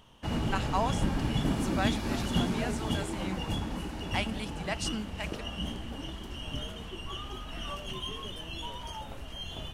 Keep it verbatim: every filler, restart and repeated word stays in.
nach außen. Zum Beispiel ist es bei mir so, dass ich eigentlich die letzten Päckchen